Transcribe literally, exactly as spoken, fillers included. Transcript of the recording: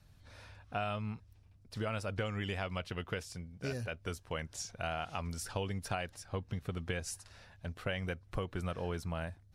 Um, to be honest, I don't really have much of a question at, yeah. at this point. Uh, I'm just holding tight, hoping for the best, and praying that Pope is not always my